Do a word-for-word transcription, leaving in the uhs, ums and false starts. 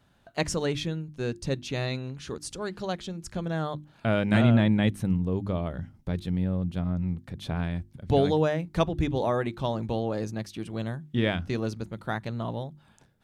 Exhalation, the Ted Chiang short story collection that's coming out. Uh, ninety-nine uh, Nights in Logar by Jamil John Kachai. Bolaway. A like couple people already calling Bolaway as next year's winner. Yeah. The Elizabeth McCracken novel.